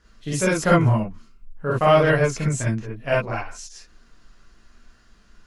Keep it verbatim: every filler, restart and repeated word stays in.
She says come home. Her father has consented at last.